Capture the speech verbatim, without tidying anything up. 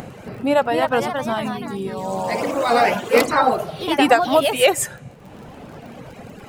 Mira para allá, pero eso pasa. Ay, Dios. Hay que probarla, ¿ves? Esta otra. Y te acomodo eso.